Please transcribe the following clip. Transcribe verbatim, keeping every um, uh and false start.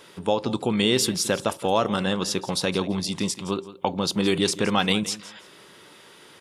volta do começo, de certa forma, né? Você consegue alguns itens, que vo... algumas melhorias permanentes.